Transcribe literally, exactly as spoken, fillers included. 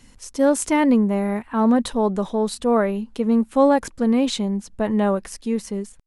Still standing there, Alma told the whole story, giving full explanations but no excuses.